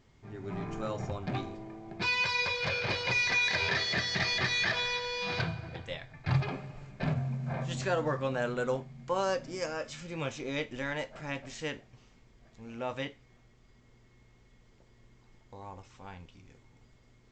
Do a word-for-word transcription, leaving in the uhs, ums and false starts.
Yeah, we'll do twelfth on B. Right there. Just gotta work on that a little. But yeah, that's pretty much it. Learn it, practice it, love it, or I'll find you.